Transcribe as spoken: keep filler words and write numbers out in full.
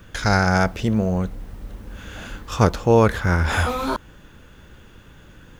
ครับพี่โมดขอโทษครับ